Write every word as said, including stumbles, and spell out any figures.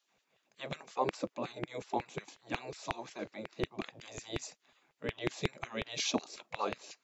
Even farms supplying new farms with young sows have been hit by disease, reducing already short supplies.